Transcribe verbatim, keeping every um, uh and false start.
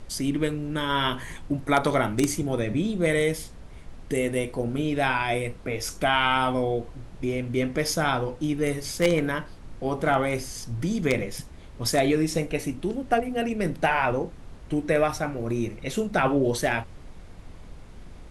sirven una, un plato grandísimo de víveres, de, de comida, eh, pescado, bien, bien pesado, y de cena, otra vez, víveres. O sea, ellos dicen que si tú no estás bien alimentado, tú te vas a morir. Es un tabú, o sea,